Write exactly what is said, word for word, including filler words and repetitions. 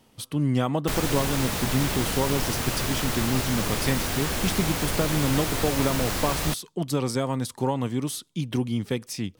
няма да предлага необходимите условия за специфичните нужди на пациентите и ще ги постави на много по-голяма опасност от заразяване с коронавирус и други инфекции.